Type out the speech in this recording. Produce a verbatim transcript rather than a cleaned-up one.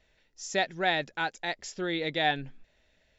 Set red at x three again.